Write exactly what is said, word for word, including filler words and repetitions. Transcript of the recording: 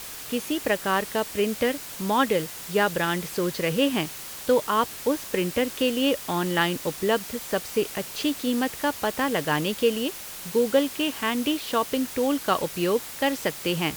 किसी प्रकार का प्रिंटर, मॉडल या ब्रांड सोच रहे हैं, तो आप उस प्रिंटर के लिए ऑनलाइन उपलब्ध सबसे अच्छी कीमत का पता लगाने के लिए गूगल के हैंडी शॉपिंग टूल का उपयोग कर सकते हैं।